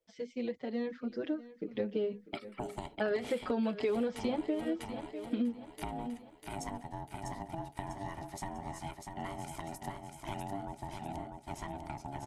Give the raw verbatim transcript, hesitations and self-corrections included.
sé si lo estaré en el futuro. Yo creo que a veces como que uno siente.